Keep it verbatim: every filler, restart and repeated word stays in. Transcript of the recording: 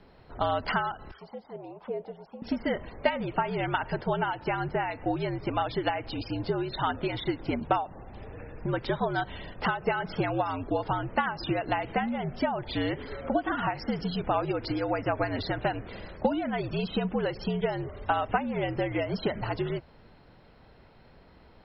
呃，他其实是明天就是星期四，代理发言人马克托纳将在国务院的简报室来举行最后一场电视简报。那么之后呢，他将前往国防大学来担任教职，不过他还是继续保有职业外交官的身份。国务院呢已经宣布了新任呃发言人的人选，他就是。